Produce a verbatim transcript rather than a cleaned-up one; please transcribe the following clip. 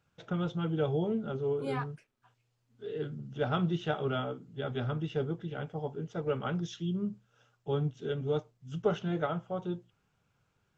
können wir es mal wiederholen. Also ja. ähm, wir haben dich ja oder ja, wir haben dich ja wirklich einfach auf Instagram angeschrieben und ähm, du hast super schnell geantwortet.